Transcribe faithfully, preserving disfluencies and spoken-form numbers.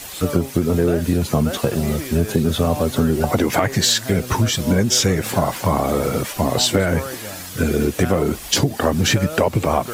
Så du begynder at lave alle de her stammetræninger og de her ting, og så arbejder så lidt. Og det er jo faktisk uh, pudsigt en anden sag fra, fra, uh, fra Sverige. Uh, det var jo to, der nu siger vi dobbeltarm.